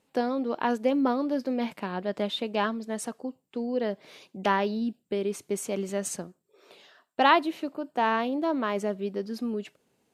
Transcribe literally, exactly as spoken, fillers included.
adaptando às demandas do mercado até chegarmos nessa cultura da hiperespecialização. Para dificultar ainda mais a vida dos múltiplos